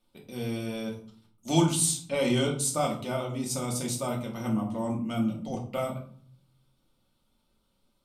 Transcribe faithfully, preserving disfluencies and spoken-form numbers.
Eh, Wolves är ju starka, visar sig starka på hemmaplan, men borta